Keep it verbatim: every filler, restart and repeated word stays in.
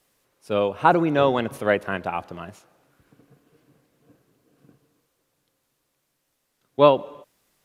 So how do we know when it's the right time to optimize? Well,